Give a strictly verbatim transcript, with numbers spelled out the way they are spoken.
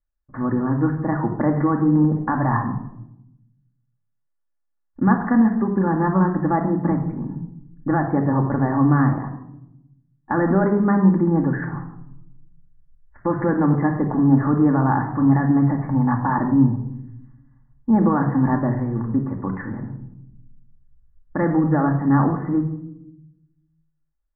Tvorila zo strachu predzlodejmi a vrahmi. Matka nastúpila na vlak dva dní predtým, dvadsiateho prvého mája. Ale do Ríma nikdy nedošla. V poslednom čase ku mne chodievala aspoň raz mesačne na pár dní. Nebola som rada, že ju v byte počujem. Prebúdzala sa na úsvit